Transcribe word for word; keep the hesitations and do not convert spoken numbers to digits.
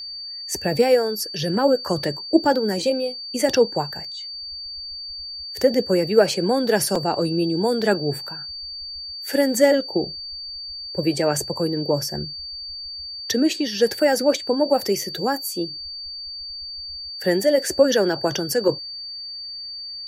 sprawiając, że mały kotek upadł na ziemię i zaczął płakać. Wtedy pojawiła się mądra sowa o imieniu Mądra Główka. Frędzelku, powiedziała spokojnym głosem, czy myślisz, że twoja złość pomogła w tej sytuacji? Frędzelek spojrzał na płaczącego